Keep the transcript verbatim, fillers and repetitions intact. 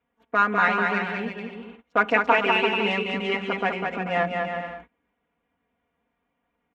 a mais ali. Só que a parede, né, eu queria essa paredinha